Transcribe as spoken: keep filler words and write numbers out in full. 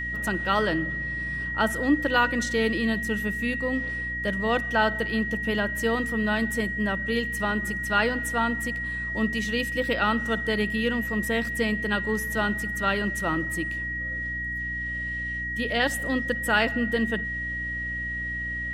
Sankt Gallen. Als Unterlagen stehen Ihnen zur Verfügung der Wortlaut der Interpellation vom neunzehnten April zweitausendzweiundzwanzig und die schriftliche Antwort der Regierung vom sechzehnten August zweitausendzweiundzwanzig. Die Erstunterzeichnenden